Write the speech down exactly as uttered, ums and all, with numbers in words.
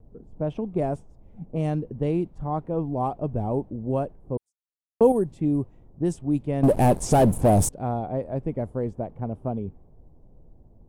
special guests, and they talk a lot about what folks look forward to this weekend at Cybfest. Uh, I, I think I phrased that kind of funny.